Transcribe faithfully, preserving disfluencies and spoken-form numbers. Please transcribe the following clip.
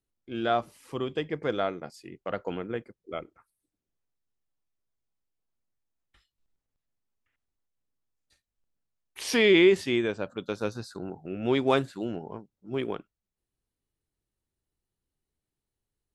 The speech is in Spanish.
La fruta hay que pelarla, sí. Para comerla hay que pelarla. Sí, sí, de esa fruta se hace zumo. Un muy buen zumo, ¿no? Muy bueno.